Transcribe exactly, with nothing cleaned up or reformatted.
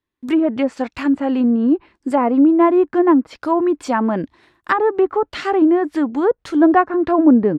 बृहदेश्वर थानसालिनि जारिमिनारि गोनांथिखौ मिथियामोन आरो बेखौ थारैनो जोबोद थुलुंगाखांथाव मोनदों।